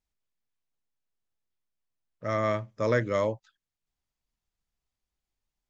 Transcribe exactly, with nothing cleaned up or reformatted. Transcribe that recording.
Ah, tá legal.